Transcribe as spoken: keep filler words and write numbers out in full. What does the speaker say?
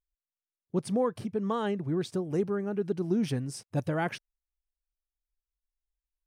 What's more, keep in mind, we were still laboring under the delusions that they're actually